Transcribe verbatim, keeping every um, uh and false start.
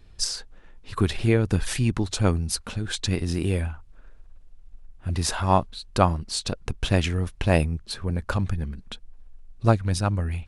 He could hear the feeble tones close to his ear, and his heart danced at the pleasure of playing to an accompaniment like Miss Amory.